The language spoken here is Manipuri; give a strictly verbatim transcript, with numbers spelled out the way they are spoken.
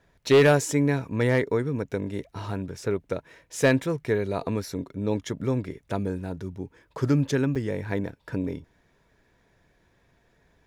ꯆꯦꯔꯥꯁꯤꯡꯅ ꯃꯌꯥꯏ ꯑꯣꯏꯕ ꯃꯇꯝꯒꯤ ꯑꯍꯥꯟꯕ ꯁꯔꯨꯛꯇ ꯁꯦꯟꯇ꯭ꯔꯦꯜ ꯀꯦꯔꯂꯥ ꯑꯃꯁꯨꯡ ꯅꯣꯡꯆꯨꯞꯂꯣꯝꯒꯤ ꯇꯥꯃꯤꯜ ꯅꯥꯗꯨꯕꯨ ꯈꯨꯗꯨꯝ ꯆꯟꯂꯝꯕ ꯌꯥꯏ ꯍꯥꯏꯅ ꯈꯪꯅꯩ꯫